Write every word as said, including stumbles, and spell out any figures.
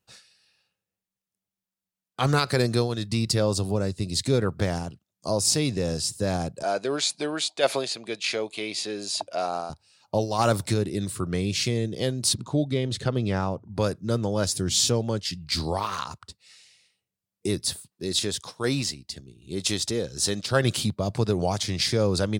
I'm not going to go into details of what I think is good or bad. I'll say this, that uh, there was there was definitely some good showcases, uh, a lot of good information, and some cool games coming out. But nonetheless, there's so much dropped. It's it's just crazy to me. It just is. And trying to keep up with it, watching shows. I mean,